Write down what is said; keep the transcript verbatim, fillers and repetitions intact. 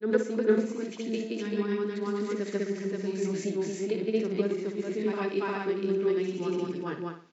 Number seven, number six, eight, nine, one, one, one, six, seven, seven, zero, zero, zero, eight, eight, eight, eight, eight, five, eight, five, eight, nine, one, one, one.